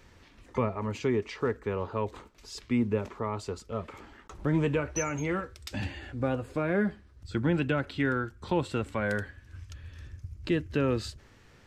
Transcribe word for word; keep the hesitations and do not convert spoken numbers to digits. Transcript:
But I'm gonna show you a trick that'll help speed that process up. Bring the duck down here by the fire. So bring the duck here close to the fire. Get those